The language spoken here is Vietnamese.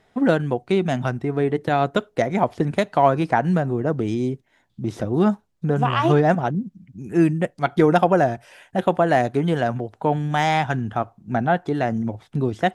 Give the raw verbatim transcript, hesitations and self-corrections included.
lên một cái màn hình tivi để cho tất cả các học sinh khác coi cái cảnh mà người đó bị bị xử á. Nên là Vãi. hơi ám ảnh. Ừ, nó- mặc dù nó không phải là nó không phải là kiểu như là một con ma hình thật, mà nó chỉ là một người sát